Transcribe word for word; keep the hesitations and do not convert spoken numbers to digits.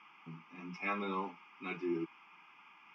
and Tamil Nadu.